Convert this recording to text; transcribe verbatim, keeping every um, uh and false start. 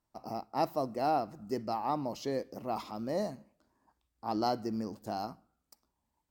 אף אגב דבעה משה רחמה עלה דמילתא,